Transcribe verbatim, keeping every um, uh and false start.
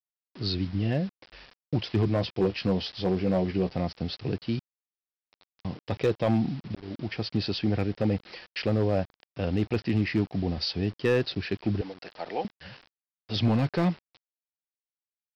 z Vídně, úctyhodná společnost založená už v devatenáctém století. Také tam budou účastní se svými raritami členové nejprestižnějšího klubu na světě, což je klub de Monte Carlo z Monaka.